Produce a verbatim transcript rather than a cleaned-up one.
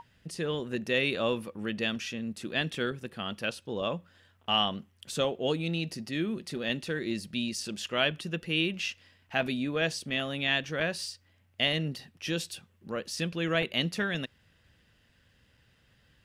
until the day of redemption to enter the contest below. Um, so all you need to do to enter is be subscribed to the page, have a U S mailing address, and just write, simply write enter in the